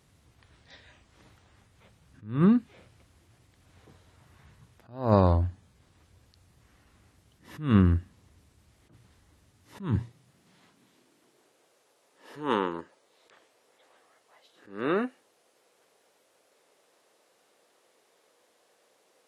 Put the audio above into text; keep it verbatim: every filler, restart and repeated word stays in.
Hmm? Oh. Hmm. Hmm. Hmm. Hmm?